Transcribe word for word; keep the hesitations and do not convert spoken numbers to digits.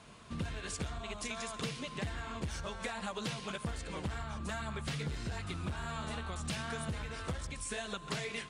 Nigga T just put me down. Oh God, how I love when it first come around. Now we figure it black and mild, head across town, cause nigga the first get celebrated.